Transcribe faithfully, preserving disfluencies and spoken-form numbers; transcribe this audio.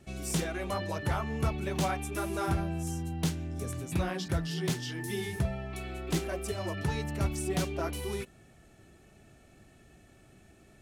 И серым облакам наплевать на нас. Если знаешь, как жить, живи. Не хотела плыть, как все, так плыть.